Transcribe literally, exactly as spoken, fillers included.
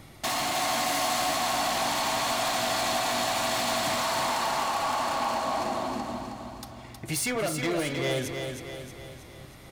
If you see what I'm doing is